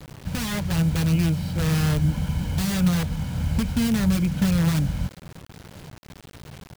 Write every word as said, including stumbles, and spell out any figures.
I'm going to use, um, I don't know, fifteen or maybe twenty-one.